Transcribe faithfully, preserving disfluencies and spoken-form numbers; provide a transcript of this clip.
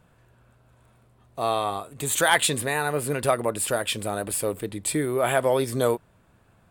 Uh, distractions, man. I was going to talk about distractions on episode fifty-two. I have all these notes.